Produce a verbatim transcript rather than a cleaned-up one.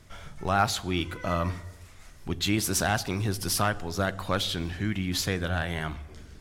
last week um, with Jesus asking his disciples that question, who do you say that I am?